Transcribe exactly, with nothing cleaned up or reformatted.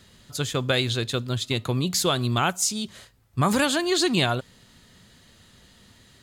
coś obejrzeć odnośnie komiksu, animacji? Mam wrażenie, że nie, ale